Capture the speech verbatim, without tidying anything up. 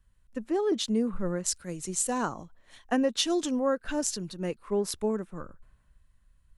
The village knew her as Crazy Sal, and the children were accustomed to make cruel sport of her.